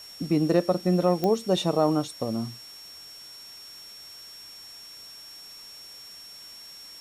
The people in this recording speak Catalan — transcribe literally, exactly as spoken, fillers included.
Vindré per tindre el gust de xerrar una estona.